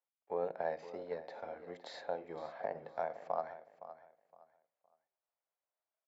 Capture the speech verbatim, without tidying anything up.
When I see it reach your hand, I find